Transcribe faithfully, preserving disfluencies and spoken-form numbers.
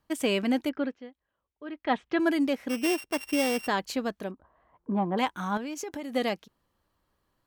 സേവനത്തെക്കുറിച്ച് ഒരു കസ്റ്റമറിന്റെ ഹൃദയസ്പർശിയായ സാക്ഷ്യപത്രം ഞങ്ങളെ ആവേശഭരിതരാക്കി.